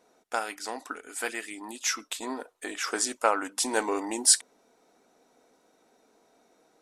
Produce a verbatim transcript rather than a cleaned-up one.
Par exemple, Valeri Nichtchoukine est choisi par le Dynamo Minsk.